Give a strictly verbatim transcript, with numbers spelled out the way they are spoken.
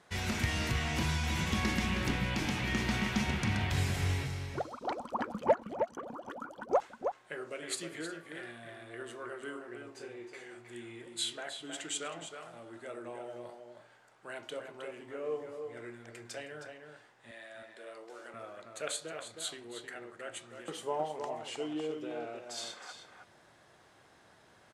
Hey everybody, Steve here, and here's what we're going to do. We're going to take the Smack booster cell. Uh, we've got it all ramped up and ready to go. We got it in a container, and uh, we're going to test it out and see what kind of production we get. First of all, I want to show you that